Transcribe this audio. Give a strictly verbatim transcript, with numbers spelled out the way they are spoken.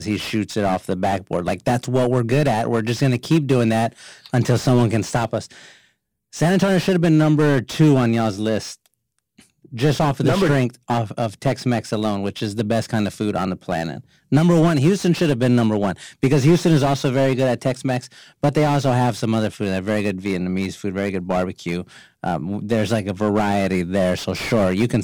he shoots it off the backboard. Like, that's what we're good at. We're just going to keep doing that until someone can stop us. San Antonio should have been number two on y'all's list, just off of the number, strength of, of Tex-Mex alone, which is the best kind of food on the planet. Number one, Houston should have been number one, because Houston is also very good at Tex-Mex, but they also have some other food. They have very good Vietnamese food, very good barbecue. Um, there's like a variety there, so sure, you can